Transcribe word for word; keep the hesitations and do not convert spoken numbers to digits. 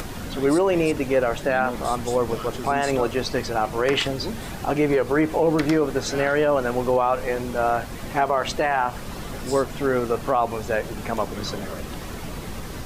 So we really need to get our staff on board with what's planning, logistics, and operations. I'll give you a brief overview of the scenario, and then we'll go out and uh, have our staff work through the problems that can come up with the scenario.